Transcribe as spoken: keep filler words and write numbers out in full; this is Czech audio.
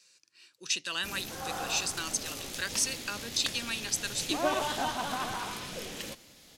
Učitelé mají obvykle šestnáctiletou praxi a ve třídě mají na starosti